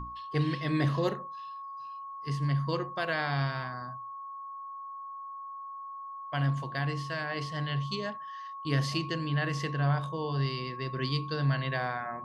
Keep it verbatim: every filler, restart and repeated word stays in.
Es, es mejor, es mejor para, para enfocar esa, esa energía y así terminar ese trabajo de, de proyecto de manera